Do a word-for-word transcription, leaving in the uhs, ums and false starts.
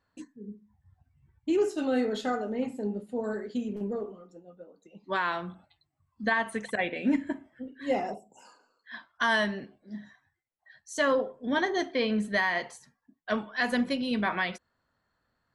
He was familiar with Charlotte Mason before he even wrote Norms and Nobility. Wow, that's exciting. Yes. Um, so one of the things that, um, as I'm thinking about my